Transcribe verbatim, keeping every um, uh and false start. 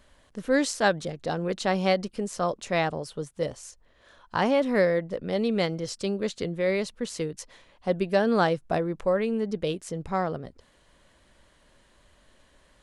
The first subject on which I had to consult Traddles was this. I had heard that many men distinguished in various pursuits had begun life by reporting the debates in Parliament.